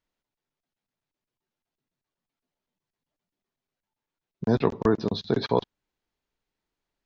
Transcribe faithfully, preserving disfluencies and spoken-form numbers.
Metropolitan State Hospital